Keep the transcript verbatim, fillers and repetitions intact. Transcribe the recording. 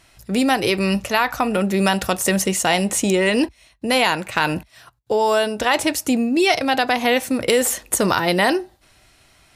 wie man eben klarkommt und wie man trotzdem sich seinen Zielen nähern kann. Und drei Tipps, die mir immer dabei helfen, ist zum einen